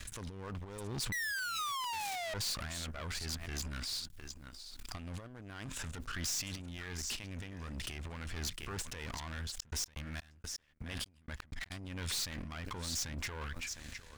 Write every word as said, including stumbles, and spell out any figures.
If the Lord wills, I am about his business. business. On November ninth of the preceding year, the King of England gave one of his birthday honors to the same man, making him a companion of Saint Michael and Saint George.